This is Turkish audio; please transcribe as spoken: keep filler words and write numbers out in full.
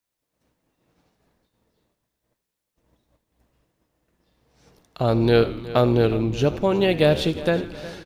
Anlıyorum, anlıyorum. Japonya gerçekten